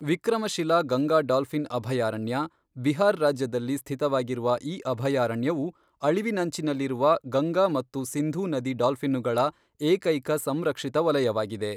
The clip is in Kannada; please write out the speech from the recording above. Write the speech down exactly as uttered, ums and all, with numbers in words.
ವಿಕ್ರಮಶಿಲಾ ಗಂಗಾ ಡಾಲ್ಫಿನ್ ಅಭಯಾರಣ್ಯ, ಬಿಹಾರ್ ರಾಜ್ಯದಲ್ಲಿ ಸ್ಥಿತವಾಗಿರುವ ಈ ಅಭಯಾರಣ್ಯವು ಅಳಿವಿನಂಚಿನಲ್ಲಿರುವ ಗಂಗಾ ಮತ್ತು ಸಿಂಧೂ ನದಿ ಡಾಲ್ಫಿನ್ನುಗಳ ಏಕೈಕ ಸಂರಕ್ಷಿತ ವಲಯವಾಗಿದೆ.